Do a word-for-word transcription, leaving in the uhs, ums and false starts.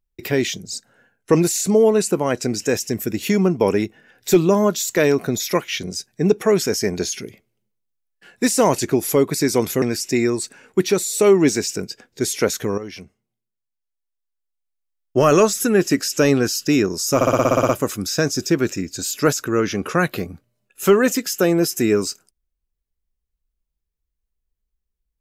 applications, from the smallest of items destined for the human body to large-scale constructions in the process industry. This article focuses on stainless steels, which are so resistant to stress corrosion. While austenitic stainless steels suffer from sensitivity to stress corrosion cracking, ferritic stainless steels